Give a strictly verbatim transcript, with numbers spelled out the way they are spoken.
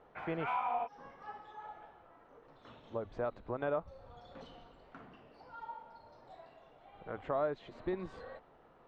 Finish. Lopes out to Planeta. Planeta tries, she spins.